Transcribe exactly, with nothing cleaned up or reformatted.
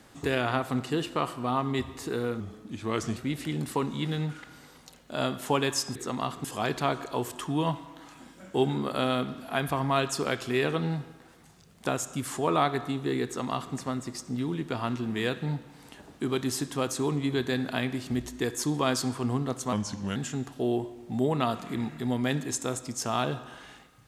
Der Herr von Kirchbach war mit, äh, ich weiß nicht wie vielen von Ihnen, äh, vorletzten am achten Freitag auf Tour, um äh, einfach mal zu erklären, dass die Vorlage, die wir jetzt am achtundzwanzigsten Juli behandeln werden, über die Situation, wie wir denn eigentlich mit der Zuweisung von hundertzwanzig Menschen pro Monat, im, im Moment ist das die Zahl,